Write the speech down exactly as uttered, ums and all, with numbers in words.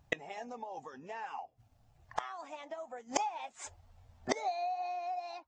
And hand them over now. I'll hand over this.